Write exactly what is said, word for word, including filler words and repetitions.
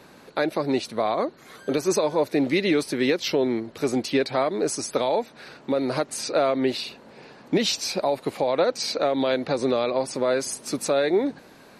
einfach nicht wahr. Und das ist auch auf den Videos, die wir jetzt schon präsentiert haben, ist es drauf. Man hat äh, mich nicht aufgefordert, äh, meinen Personalausweis zu zeigen.